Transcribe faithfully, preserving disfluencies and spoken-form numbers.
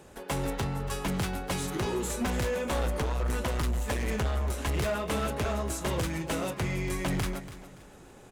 С грустным аккордом финал я бокал свой допил.